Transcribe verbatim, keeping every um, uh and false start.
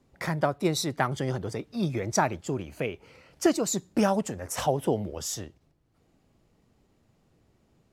看到电视当中有很多的议员诈领助理费，这就是标准的操作模式。